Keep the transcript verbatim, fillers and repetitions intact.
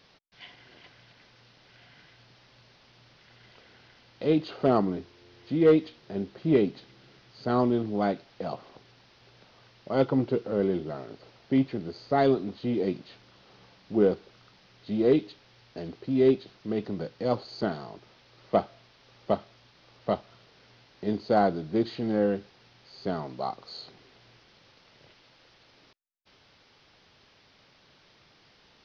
H family, G H and P H sounding like F. Welcome to Early Learners. Feature the silent G H with G H and P H making the F sound, F, F, F, inside the dictionary sound box.